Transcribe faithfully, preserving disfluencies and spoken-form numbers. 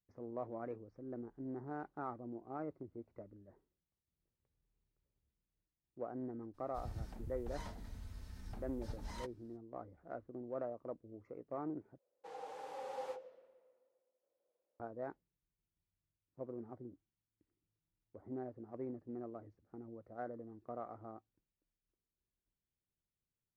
صلى الله عليه وسلم أنها أعظم آية في كتاب الله، وأن من قرأها في ليلة لم يزل عليه من الله حافظ ولا يقربه شيطان. هذا فضل عظيم وحماية عظيمة من الله سبحانه وتعالى لمن قرأها